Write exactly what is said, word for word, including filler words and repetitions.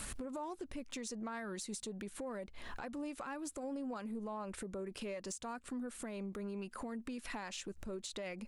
But of all the picture's admirers who stood before it, I believe I was the only one who longed for Boadicea to stalk from her frame bringing me corned beef hash with poached egg.